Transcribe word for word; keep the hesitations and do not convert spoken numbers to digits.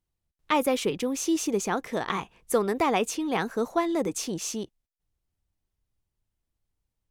爱在水中嬉戏的小可爱，总能带来清凉和欢乐的气息。